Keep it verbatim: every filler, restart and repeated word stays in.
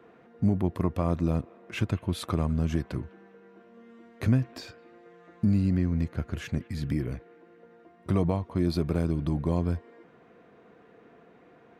mu bo propadla še tako skromna žetev. Kmet ni imel nikakršne izbire. Globoko je zabredel dolgove